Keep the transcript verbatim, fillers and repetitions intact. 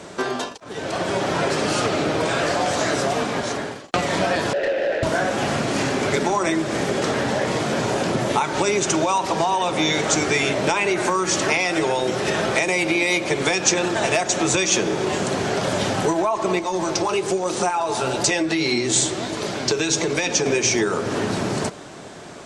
Good morning. I'm pleased to welcome all of you to the ninety-first Annual N A D A Convention and Exposition. We're welcoming over twenty-four thousand attendees to this convention this year.